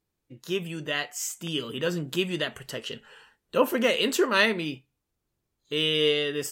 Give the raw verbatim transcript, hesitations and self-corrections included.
give you that steal. He doesn't give you that protection. Don't forget, Inter Miami, eh, this